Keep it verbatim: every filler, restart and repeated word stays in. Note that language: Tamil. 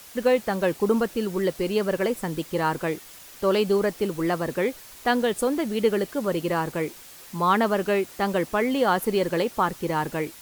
அவர்கள் தங்கள் குடும்பத்தில் உள்ள பெரியவர்களை சந்திக்கிறார்கள். தொலைதூரத்தில் உள்ளவர்கள் தங்கள் சொந்த வீடுகளுக்கு வருகிறார்கள். மாணவர்கள் தங்கள் பள்ளி ஆசிரியர்களை பார்க்கிறார்கள்.